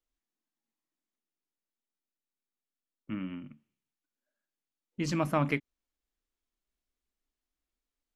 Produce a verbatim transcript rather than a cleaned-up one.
うん。飯島さんは結